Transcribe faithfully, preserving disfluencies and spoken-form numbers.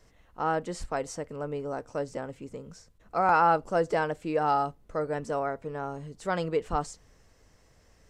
Uh, just wait a second, let me like close down a few things. Alright, I've closed down a few uh, programs that were open. Uh, it's running a bit fast.